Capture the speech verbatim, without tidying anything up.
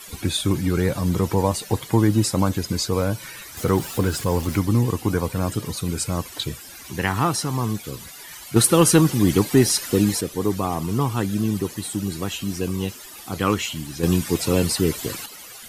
dopisu Jurije Andropova z odpovědi Samantě Smyslové, kterou odeslal v dubnu roku devatenáct set osmdesát tři. Drahá Samanto, dostal jsem tvůj dopis, který se podobá mnoha jiným dopisům z vaší země a dalších zemí po celém světě.